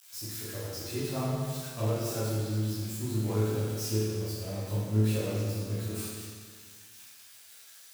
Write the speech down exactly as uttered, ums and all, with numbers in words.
was sie für Kapazität haben, aber es ist halt so diese, diese diffuse Wolke, da passiert irgendwas und dann kommt möglicherweise so ein Begriff